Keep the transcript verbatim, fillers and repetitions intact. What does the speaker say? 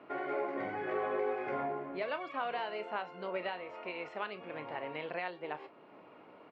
Y hablamos ahora de esas novedades que se van a implementar en el Real de la